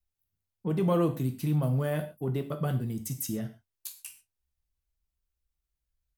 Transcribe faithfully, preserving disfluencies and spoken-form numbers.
ụdị gbara okirikiri ma nwee ụdị kpakpando n'etiti ya.